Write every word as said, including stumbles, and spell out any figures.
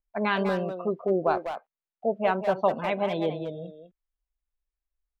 งานมึงคือกูแบบกูพยายามจะส่งให้ภายในเย็นนี้